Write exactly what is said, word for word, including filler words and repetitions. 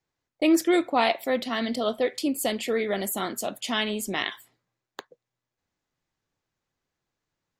Things grew quiet for a time until the thirteenth century renaissance of Chinese math.